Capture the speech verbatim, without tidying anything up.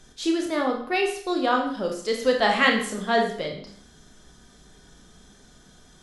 She was now a graceful young hostess with a handsome husband.